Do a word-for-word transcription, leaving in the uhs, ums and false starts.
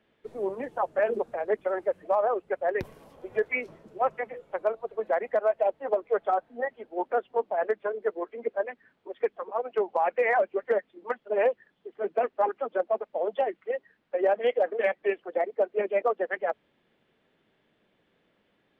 क्योंकि उन्नीस अप्रैल को पहले चरण का चुनाव है। उसके पहले बीजेपी न सिर्फ संकल्प पत्र को जारी करना चाहती है, बल्कि वो चाहती है कि वोटर्स को पहले चरण के वोटिंग के पहले उसके तमाम जो वादे हैं और जो जो अचीवमेंट्स रहे इसमें दस साल तक जनता तक पहुंचा। इसलिए तैयारी है कि अगले हफ्ते इसको जारी कर दिया जाएगा। और जैसा कि आप